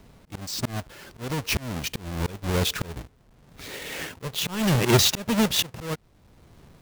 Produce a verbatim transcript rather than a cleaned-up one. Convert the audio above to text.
in snap, little change during late U S trading. Well, China is stepping up support